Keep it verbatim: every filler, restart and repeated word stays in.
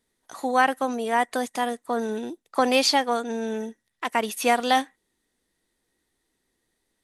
jugar con mi gato, estar con, con ella, con acariciarla.